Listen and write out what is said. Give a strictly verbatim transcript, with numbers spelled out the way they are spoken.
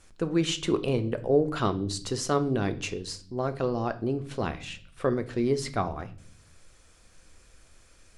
The wish to end all comes to some natures like a lightning flash from a clear sky.